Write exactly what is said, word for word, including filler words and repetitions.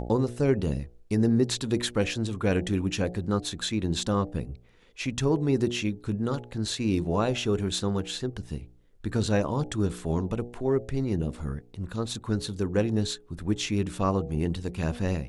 On the third day, in the midst of expressions of gratitude which I could not succeed in stopping, she told me that she could not conceive why I showed her so much sympathy, because I ought to have formed but a poor opinion of her in consequence of the readiness with which she had followed me into the cafe.